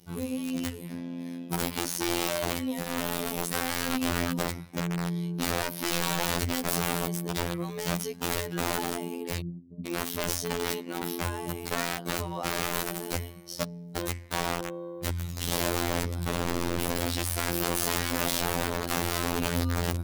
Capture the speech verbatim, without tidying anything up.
We, we can see it in your eyes that you, you're feeling hypnotized. The romantic red light, no fussing, ain't no fight, hello eyes. You, you put yourself inside my shoulder.